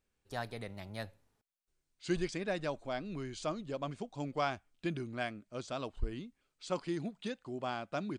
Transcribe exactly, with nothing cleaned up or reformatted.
cho gia đình nạn nhân. Sự việc xảy ra vào khoảng mười sáu giờ ba mươi phút hôm qua trên đường làng ở xã Lộc Thủy sau khi hút chết cụ bà tám mươi